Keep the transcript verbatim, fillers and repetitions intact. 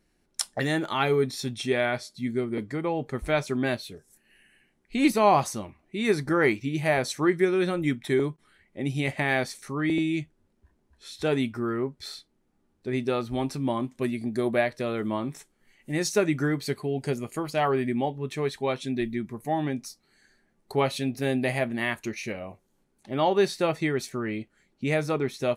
And then I would suggest you go to good old Professor Messer. He's awesome. He is great. He has free videos on YouTube, and he has free study groups that he does once a month, but you can go back to other month. And his study groups are cool because the first hour they do multiple choice questions, they do performance questions, and they have an after show. And all this stuff here is free. He has other stuff,